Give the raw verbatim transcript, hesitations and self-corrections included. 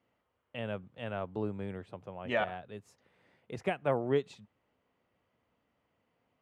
and a and a Blue Moon or something like yeah. that. It's it's got the rich